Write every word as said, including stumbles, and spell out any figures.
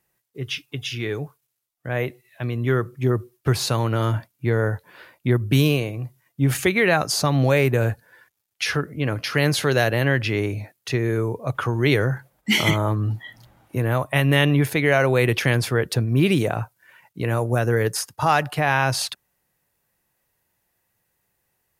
it's it's you, right? I mean, your your persona, your your being. You've figured out some way to, tr- you know, transfer that energy to a career, um, you know, and then you figured out a way to transfer it to media, you know, whether it's the podcast.